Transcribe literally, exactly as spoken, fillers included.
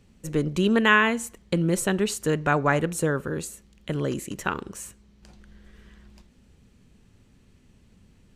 has been demonized and misunderstood by white observers and lazy tongues.